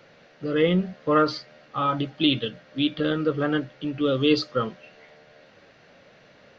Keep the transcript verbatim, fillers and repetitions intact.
The rain forests are depleted; we turn the planet into a waste ground.